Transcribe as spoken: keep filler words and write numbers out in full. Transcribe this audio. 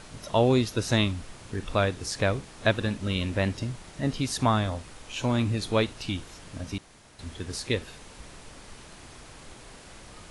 "It's always the same," replied the scout, evidently inventing, and he smiled, showing his white teeth as he into the skiff.